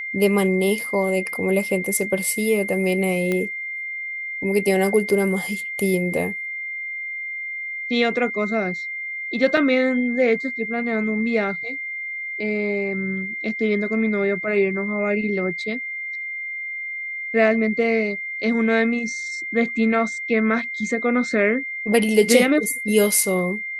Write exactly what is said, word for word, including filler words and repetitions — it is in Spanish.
de manejo, de cómo la gente se percibe también ahí, como que tiene una cultura más distinta. Sí, otra cosa es. Y yo también, de hecho, estoy planeando un viaje. Em, estoy viendo con mi novio para irnos a Bariloche. Realmente es uno de mis destinos que más quise conocer. Yo Bariloche ya es me, precioso.